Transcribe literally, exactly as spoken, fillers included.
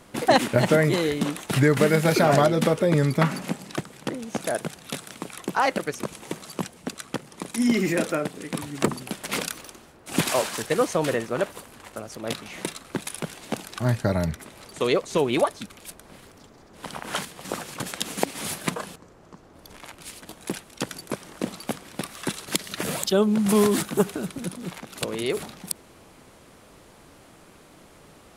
Já tô indo. Depois dessa chamada, eu tô até indo, tá? Que isso, cara? Ai, tropecei. Ih, já tá. Ó, oh, você tem noção, Meirelles. Olha. Nossa, sou mais bicho. Ai, caralho. Sou eu? Sou eu aqui. Jambu. Sou eu.